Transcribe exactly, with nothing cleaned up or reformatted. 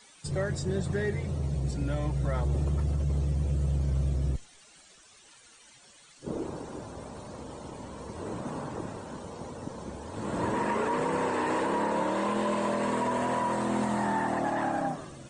Starts in this baby, it's no problem.